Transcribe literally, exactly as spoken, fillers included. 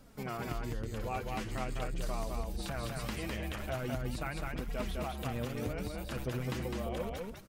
on here the Logic project file with sounds in it. Uh, you can sign up for the Dubspot mailing list at the link below.